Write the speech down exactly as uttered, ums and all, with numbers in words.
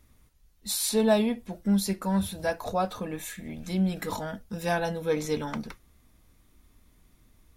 Cela eut pour conséquence d'accroître le flux d'émigrants vers la Nouvelle-Zélande.